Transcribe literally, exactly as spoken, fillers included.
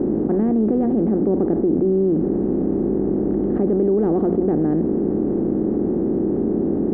ก่อนหน้านี้ก็ยังเห็นทำตัวปกติดีใครจะไม่รู้หรอว่าเขาคิดแบบนั้น